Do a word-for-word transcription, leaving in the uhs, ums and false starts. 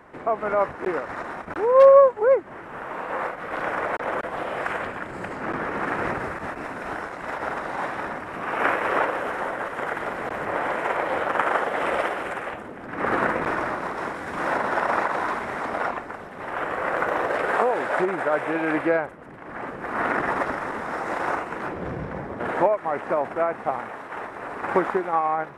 coming up here. Woo-wee! Geez, I did it again. I caught myself that time. Pushing on.